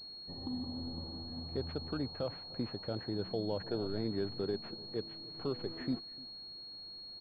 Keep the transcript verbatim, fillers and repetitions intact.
It's a pretty tough piece of country, this whole Lost River Range is, but it's it's perfect sheep